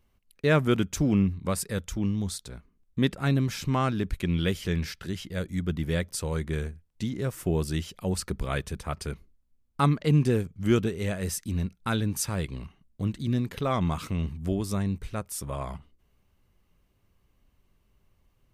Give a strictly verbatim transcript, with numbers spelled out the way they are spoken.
Er würde tun, was er tun musste. Mit einem schmallippigen Lächeln strich er über die Werkzeuge, die er vor sich ausgebreitet hatte. Am Ende würde er es ihnen allen zeigen und ihnen klar machen, wo sein Platz war.